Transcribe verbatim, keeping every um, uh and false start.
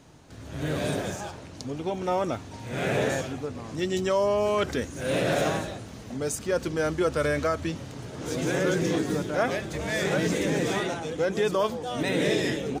Yes. Mlikuwa mnaona? Yes. Nyinyi nyote? Yes. Mmesikia tumeambiwa tarehe ngapi? twentieth of May.